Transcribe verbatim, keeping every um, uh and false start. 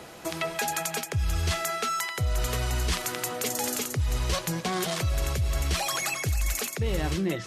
Be Ernest.